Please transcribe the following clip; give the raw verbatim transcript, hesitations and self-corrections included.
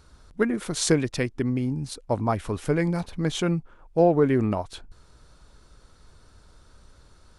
Will you facilitate the means of my fulfilling that mission, or will you not?